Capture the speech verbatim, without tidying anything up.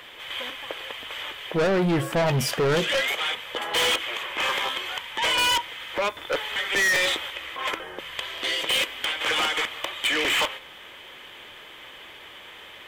Where are you from, Spirit?